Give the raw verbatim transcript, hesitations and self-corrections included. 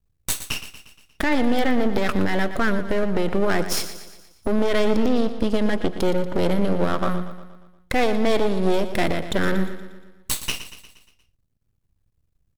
Ka imito ni dek malakwang pe obed wac omira ili pige ma kitedo kwede ni woko ka imedo iye kede tono.